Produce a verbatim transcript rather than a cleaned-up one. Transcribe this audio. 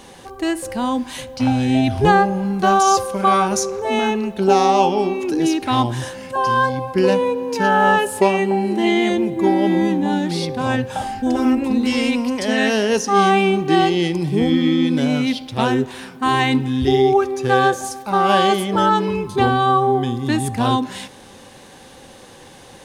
Es kaum die ein Huhn, das fraß, man glaubt es kaum, die Blätter von dem Gummibaum. Dann ging es in den Hühnerstall und legte einen Gummiball.